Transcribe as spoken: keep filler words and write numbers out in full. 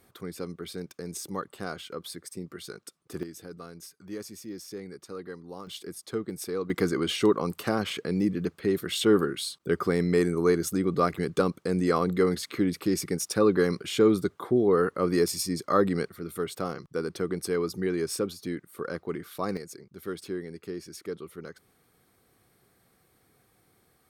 twenty-seven percent, and Smart Cash up sixteen percent. Today's headlines. The S E C is saying that Telegram launched its token sale because it was short on cash and needed to pay for servers. Their claim, made in the latest legal document dump and the ongoing securities case against Telegram, shows the core of the S E C's argument for the first time, that the token sale was merely a substitute for equity financing. The first hearing in the case is scheduled for next